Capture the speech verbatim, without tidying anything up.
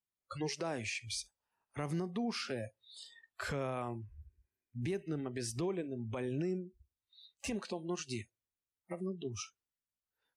к нуждающимся, равнодушие к бедным, обездоленным, больным, тем, кто в нужде. Равнодушие.